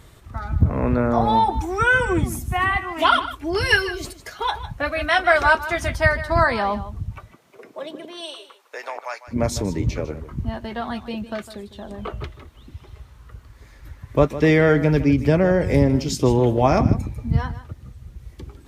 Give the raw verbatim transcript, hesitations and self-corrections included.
Oh no. Oh, bruised badly. Not bruised, cut. But remember, lobsters are territorial. What do you mean? They don't like messing with each other. Yeah, they don't like being close to each other. But they are going to be dinner in just a little while. Yeah.